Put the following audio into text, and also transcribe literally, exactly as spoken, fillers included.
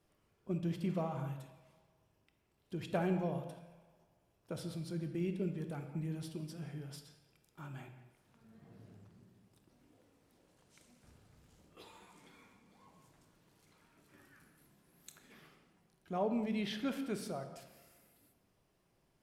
und durch die Wahrheit, durch dein Wort. Das ist unser Gebet und wir danken dir, dass du uns erhörst. Amen. Glauben, wie die Schrift es sagt.